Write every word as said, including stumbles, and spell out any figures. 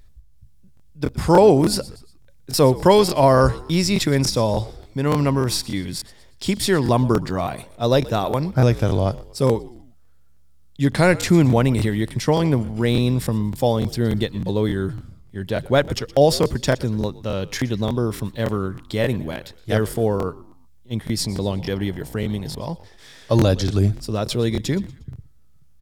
The pros, so pros are easy to install, minimum number of S K Us, keeps your lumber dry. I like that one. I like that a lot. So you're kind of two-in-one-ing it here. You're controlling the rain from falling through and getting below your, your deck wet, but you're also protecting the, the treated lumber from ever getting wet, yep. therefore increasing the longevity of your framing as well. Allegedly. So that's really good too.